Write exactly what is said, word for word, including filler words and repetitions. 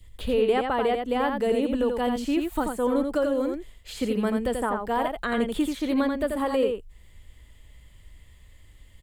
खेड्यापाड्यातल्या गरीब लोकांची फसवणूक करून श्रीमंत सावकार आणखी श्रीमंत झाले.